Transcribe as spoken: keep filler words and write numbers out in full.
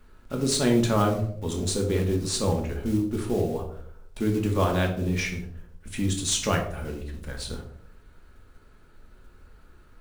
At the same time was also beheaded the soldier who, before, through the divine admonition, refused to strike the holy confessor.